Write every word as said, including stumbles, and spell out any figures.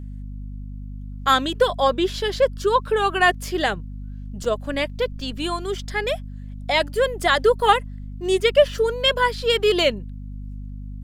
আমি তো অবিশ্বাসে চোখ রগড়াচ্ছিলাম যখন একটা টিভি অনুষ্ঠানে একজন জাদুকর নিজেকে শূন্যে ভাসিয়ে দিলেন!